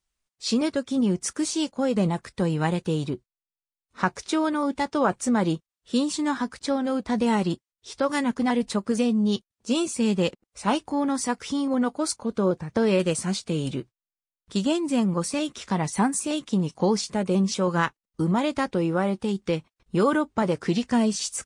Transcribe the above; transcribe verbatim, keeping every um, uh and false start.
死ぬ時に美しい声で鳴くと言われている。白鳥の歌とはつまり、瀕死の白鳥の歌であり、人が亡くなる直前に人生で最高の作品を残すことを例えで指している。紀元前ごせいきからさんせいきにこうした伝承が生まれたと言われていて、ヨーロッパで繰り返し使